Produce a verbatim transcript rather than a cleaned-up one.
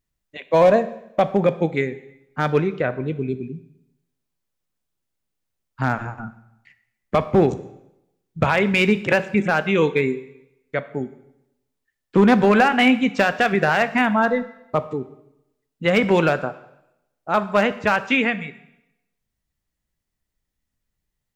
एक और है पप्पू गप्पू के। हाँ बोलिए, क्या बोलिए बोलिए बोलिए। हाँ हाँ हाँ। पप्पू, भाई मेरी क्रश की शादी हो गई। गप्पू, तूने बोला नहीं कि चाचा विधायक हैं हमारे। पप्पू, यही बोला था। अब वह चाची है मेरी।